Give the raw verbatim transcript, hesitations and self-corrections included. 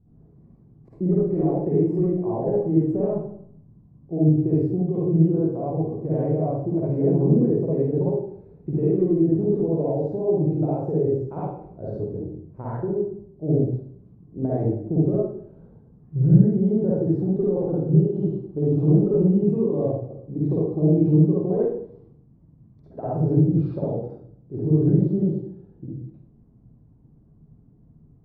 Ich habe genau deswegen auch jetzt, und das Foto für mich jetzt einfach für euch zu erklären, warum ich das verwendet habe, indem ich mit dem Fotoboard rausfahre und ich lasse es ab, also den Haken und mein Futter, will ich, dass das Futter noch nicht wirklich, wenn es runterrieselt oder wie gesagt komisch runterfällt, dass es richtig staubt. Das muss richtig